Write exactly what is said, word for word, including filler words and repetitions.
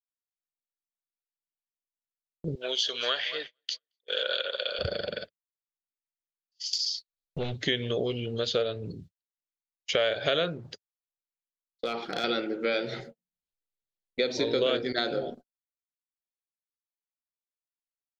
موسم واحد آه، ممكن نقول مثلا مش عارف، هالاند. صح، هالاند فعلا جاب والله ستة وثلاثين هدف.